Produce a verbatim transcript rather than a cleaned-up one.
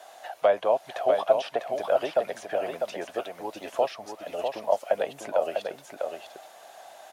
Weil dort mit hoch ansteckenden Erregern experimentiert wird, wurde die Forschungseinrichtung auf einer Insel errichtet.